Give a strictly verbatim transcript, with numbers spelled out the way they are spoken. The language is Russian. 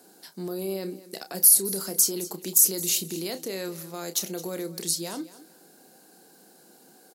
Мы отсюда хотели купить следующие билеты в Черногорию к друзьям.